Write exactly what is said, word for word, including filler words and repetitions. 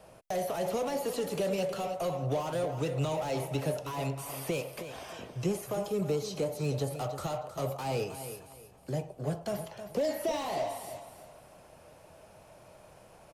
Guys, so I told my sister to get me a cup of water with no ice because I'm sick. This fucking bitch gets me just a cup of ice. Like, what the f- Princess!